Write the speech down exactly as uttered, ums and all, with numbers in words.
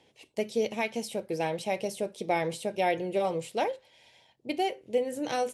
Ekipteki herkes çok güzelmiş, herkes çok kibarmış, çok yardımcı olmuşlar. Bir de denizin altı